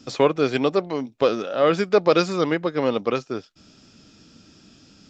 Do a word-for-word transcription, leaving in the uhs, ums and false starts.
Suerte, si no te, pa- a ver si te pareces a mí para que me la prestes.